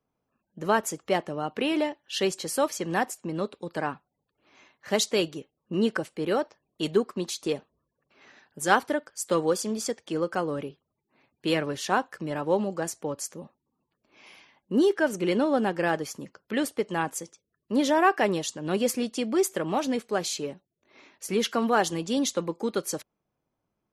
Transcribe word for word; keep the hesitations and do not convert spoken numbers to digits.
двадцать пятого апреля, шесть часов семнадцать минут утра. Хэштеги «Ника вперед», «Иду к мечте». Завтрак сто восемьдесят килокалорий. Первый шаг к мировому господству. Ника взглянула на градусник. Плюс пятнадцать. Не жара, конечно, но если идти быстро, можно и в плаще. Слишком важный день, чтобы кутаться в